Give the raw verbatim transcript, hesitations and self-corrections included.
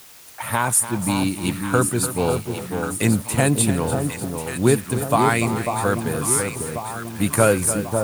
has to be a purposeful, intentional, with defined purpose, because